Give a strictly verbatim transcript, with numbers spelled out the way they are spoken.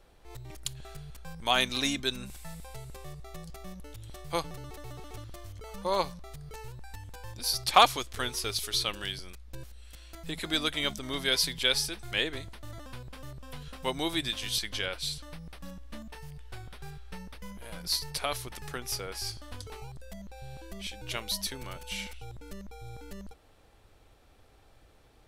Mein Leben. Oh. Oh. This is tough with Princess for some reason. He could be looking up the movie I suggested. Maybe. What movie did you suggest? Yeah, this is tough with the Princess. She jumps too much.